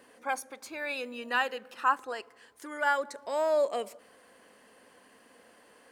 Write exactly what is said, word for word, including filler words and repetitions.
Presbyterian United Catholic throughout all of